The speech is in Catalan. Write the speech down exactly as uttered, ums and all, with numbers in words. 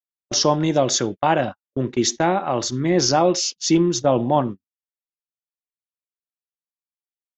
el somni del seu pare: conquistar els més alts cims del món.